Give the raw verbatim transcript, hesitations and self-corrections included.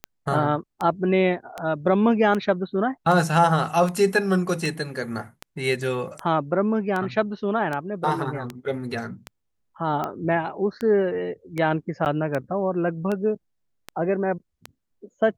अ, हाँ आपने अ, ब्रह्म ज्ञान शब्द सुना है? हाँ हाँ हाँ, अवचेतन मन को चेतन करना, ये जो। हाँ, ब्रह्म ज्ञान हाँ शब्द सुना है ना आपने, हाँ ब्रह्म हाँ हाँ, ज्ञान। ब्रह्म ज्ञान। हाँ, मैं उस ज्ञान की साधना करता हूँ, और लगभग, अगर मैं सच